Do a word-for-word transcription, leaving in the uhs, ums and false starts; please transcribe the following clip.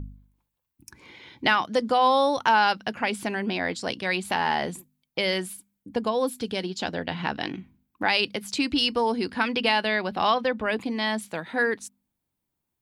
Now, the goal of a Christ-centered marriage, like Gary says, is the goal is to get each other to heaven, right? It's two people who come together with all their brokenness, their hurts,